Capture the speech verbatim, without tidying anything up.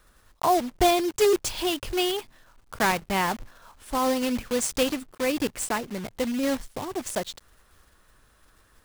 "Oh, Ben, do take me!" cried Bab, falling into a state of great excitement at the mere thought of such